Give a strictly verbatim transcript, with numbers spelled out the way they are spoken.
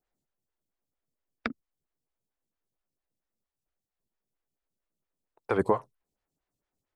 T'avais quoi?